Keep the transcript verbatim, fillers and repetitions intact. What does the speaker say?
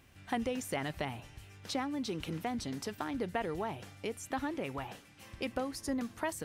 Hyundai Santa Fe. Challenging convention to find a better way, it's the Hyundai way. It boasts an impressive